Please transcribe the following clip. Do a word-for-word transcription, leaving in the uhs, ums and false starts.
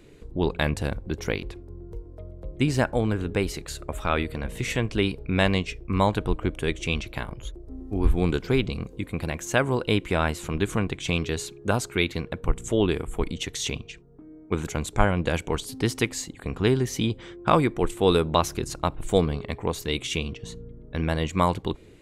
will enter the trade. These are only the basics of how you can efficiently manage multiple crypto exchange accounts. With Wunder Trading, you can connect several A P Is from different exchanges, thus creating a portfolio for each exchange. With the transparent dashboard statistics, you can clearly see how your portfolio baskets are performing across the exchanges and manage multiple